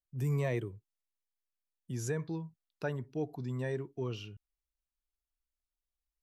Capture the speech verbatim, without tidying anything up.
Dinheiro. Exemplo: tenho pouco dinheiro hoje.